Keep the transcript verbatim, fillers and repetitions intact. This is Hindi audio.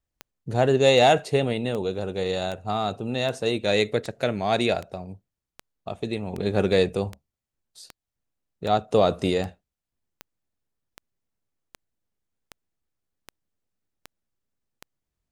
घर गए यार, छह महीने हो गए घर गए यार। हाँ तुमने यार सही कहा, एक बार चक्कर मार ही आता हूँ। काफी दिन हो गए घर गए तो। याद तो आती है।